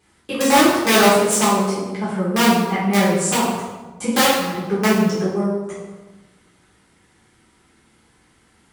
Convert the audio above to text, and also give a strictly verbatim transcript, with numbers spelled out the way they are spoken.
It was unheard of in solitude of her running that Mary sought, to get out of the way into the world.